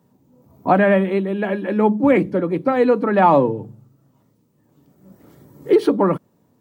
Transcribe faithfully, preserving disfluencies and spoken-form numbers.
Ahora, el, el, el, lo opuesto, lo que está del otro lado, eso por lo